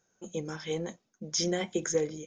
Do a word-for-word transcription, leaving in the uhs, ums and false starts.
et marraine Dina et Xavier.